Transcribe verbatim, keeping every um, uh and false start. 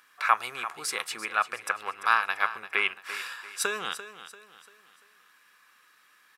ทำให้มีผู้เสียชีวิตแล้วเป็นจำนวนมากนะครับคุณกรีนซึ่ง